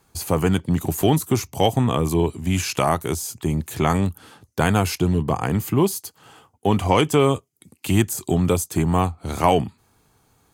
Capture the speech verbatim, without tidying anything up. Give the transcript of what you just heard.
verwendeten Mikrofons gesprochen, also wie stark es den Klang deiner Stimme beeinflusst. Und heute geht's um das Thema Raum.